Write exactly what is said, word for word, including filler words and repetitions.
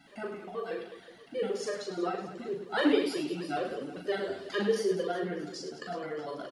can't be bothered, you know, searching the market. I may see use out of them, but then I'm missing the line and the colour and all that